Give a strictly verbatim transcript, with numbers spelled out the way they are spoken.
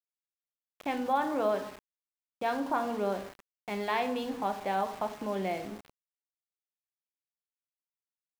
Camborne Road, Yung Kuang Road, and Lai Ming Hotel Cosmoland.